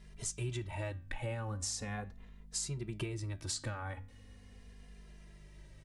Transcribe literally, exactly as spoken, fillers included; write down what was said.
His aged head, pale and sad, seemed to be gazing at the sky.